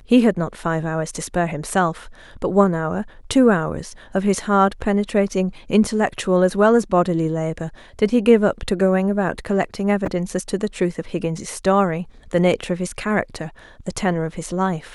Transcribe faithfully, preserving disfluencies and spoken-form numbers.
He had not five hours to spare himself, but one hour, two hours, of his hard, penetrating, intellectual as well as bodily labour did he give up to going about collecting evidence as to the truth of Higgins's story, the nature of his character, the tenor of his life.